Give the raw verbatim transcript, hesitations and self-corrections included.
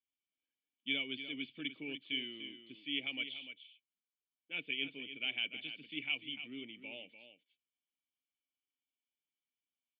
you know, it was it was pretty cool to to see how much, not to say influence that I had, but just to see how he grew and evolved.